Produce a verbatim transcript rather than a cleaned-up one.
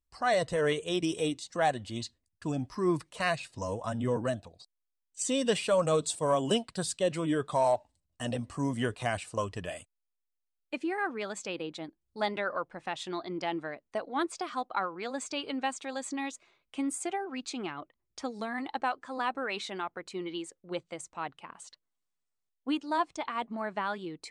proprietary eighty-eight strategies to improve cash flow on your rentals. See the show notes for a link to schedule your call and improve your cash flow today. If you're a real estate agent, lender, or professional in Denver that wants to help our real estate investor listeners, consider reaching out to learn about collaboration opportunities with this podcast. We'd love to add more value to